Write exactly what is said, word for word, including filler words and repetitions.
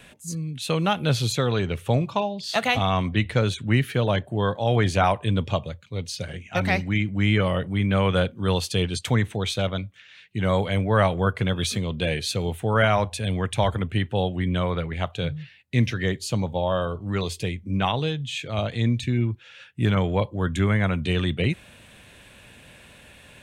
So not necessarily the phone calls, okay. um, because we feel like we're always out in the public, let's say. I okay. mean, we we are we know that real estate is twenty-four seven, you know, and we're out working every single day. So if we're out and we're talking to people, we know that we have to mm-hmm. integrate some of our real estate knowledge uh, into, you know, what we're doing on a daily basis.